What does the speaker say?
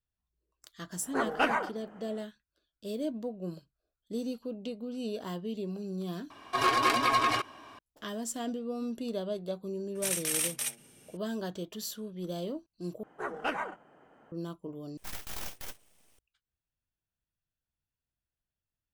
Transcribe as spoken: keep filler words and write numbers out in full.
Akasana kaakira ddala era ebbugumu liri ku diguli abiri mu nnya. Abasambi b'omupiira bajja kunyumirwa leero kubanga tetusuubirayo nku lunaku lwonna.